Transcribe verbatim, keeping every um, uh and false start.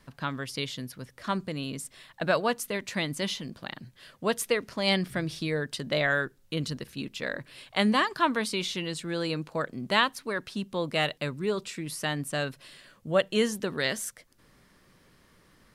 of conversations with companies about what's their transition plan, what's their plan from here to there into the future. And that conversation is really important. That's where people get a real true sense of what is the risk,